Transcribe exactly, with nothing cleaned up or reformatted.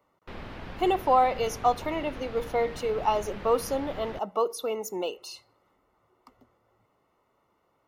Pinafore is alternatively referred to as a boatswain and a boatswain's mate.